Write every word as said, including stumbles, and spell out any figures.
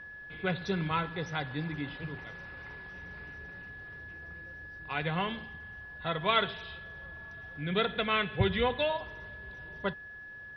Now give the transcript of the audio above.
Question mark के साथ जिंदगी शुरू कर। आज हम हर वर्ष निवर्तमान फौजियों को